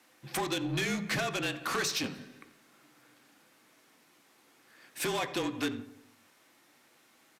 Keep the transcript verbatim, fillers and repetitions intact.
for the new covenant Christian. Feel like the, the